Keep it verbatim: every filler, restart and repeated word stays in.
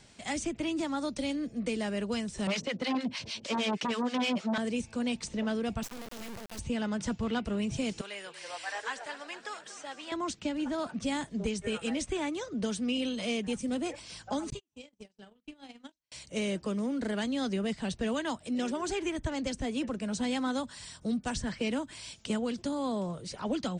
A ese tren llamado Tren de la Vergüenza. Este tren eh, que une Madrid con Extremadura, pasando por Castilla-La Mancha por la provincia de Toledo. Hasta el momento sabíamos que ha habido ya desde en este año, dos mil diecinueve, once incidencias. La última además eh, con un rebaño de ovejas. Pero bueno, nos vamos a ir directamente hasta allí porque nos ha llamado un pasajero que ha vuelto, ha vuelto